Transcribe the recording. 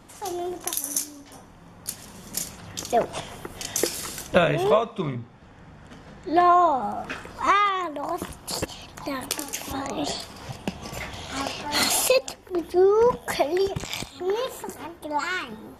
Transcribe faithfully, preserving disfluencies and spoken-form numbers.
זהו. די, יש לך עוד תומים. לא. אה, לא רציתי להרגיש דברים. עשיתי בדיוק לי להכניס רגליים.